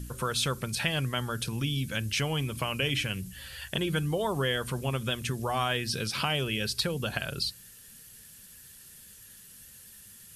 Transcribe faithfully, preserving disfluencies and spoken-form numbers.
for a Serpent's Hand member to leave and join the Foundation, and even more rare for one of them to rise as highly as Tilda has.